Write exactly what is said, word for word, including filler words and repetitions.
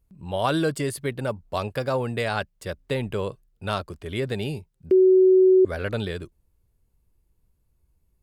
మాల్లో చేసిపెట్టిన బంకగా ఉండే ఆ చెత్తేంటో నాకు తెలియదని వెళ్ళడం లేదు.